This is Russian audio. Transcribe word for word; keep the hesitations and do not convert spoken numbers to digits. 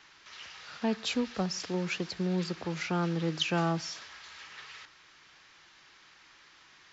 хочу послушать музыку в жанре джаз